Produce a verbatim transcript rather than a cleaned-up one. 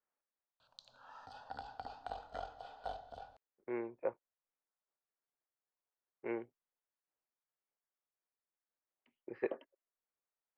إمم، فاهم. إمم.